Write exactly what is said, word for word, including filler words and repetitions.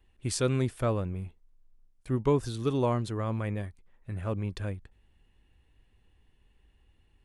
He suddenly fell on me, threw both his little arms around my neck, and held me tight.